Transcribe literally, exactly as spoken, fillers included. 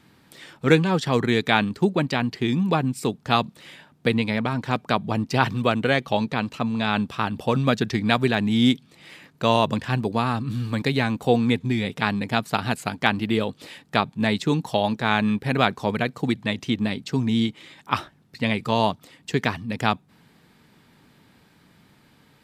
เรื่องเล่าชาวเรือกันทุกวันจันทร์ถึงวันศุกร์ครับเป็นยังไงบ้างครับกับวันจันทร์วันแรกของการทำงานผ่านพ้นมาจนถึงณเวลานี้ก็บางท่านบอกว่ามันก็ยังคงเหน็ดเหนื่อยกันนะครับสาหัสสาการทีเดียวกับในช่วงของการแพร่ระบาดของไวรัสโควิด สิบเก้า ในช่วงนี้อ่ะยังไงก็ช่วยกันนะครับ